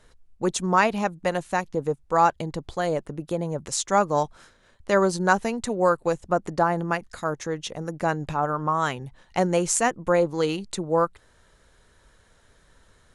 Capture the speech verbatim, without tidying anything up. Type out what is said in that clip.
which might have been effective if brought into play at the beginning of the struggle, there was nothing to work with but the dynamite cartridge and the gunpowder mine, and they set bravely to work